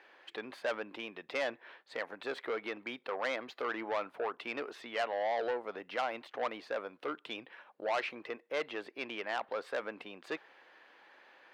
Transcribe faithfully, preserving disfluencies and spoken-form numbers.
seventeen to ten. San Francisco again beat the Rams thirty-one fourteen. It was Seattle all over the Giants twenty-seven thirteen. Washington edges Indianapolis seventeen six.